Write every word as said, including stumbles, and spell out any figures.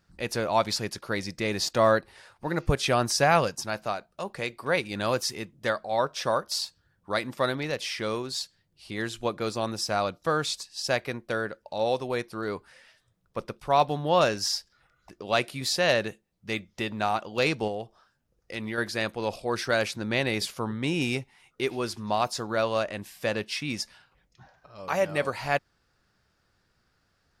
It's a, obviously it's a crazy day to start. We're going to put you on salads. And I thought, okay, great. You know, it's it. There are charts right in front of me that shows here's what goes on the salad first, second, third, all the way through. But the problem was, like you said, they did not label, in your example, the horseradish and the mayonnaise. For me, it was mozzarella and feta cheese. Oh, I had no. never had